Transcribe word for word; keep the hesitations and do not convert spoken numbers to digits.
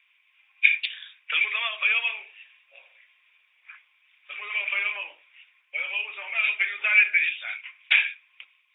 תלמוד אמר ביום ההוא. תלמוד אמר ביום ההוא. ביום ההוא זה אומר בי"ד בניסן.